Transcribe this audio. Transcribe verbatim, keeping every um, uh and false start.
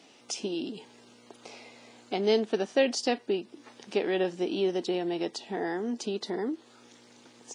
t. And then for the third step, we get rid of the e to the j omega term, t term.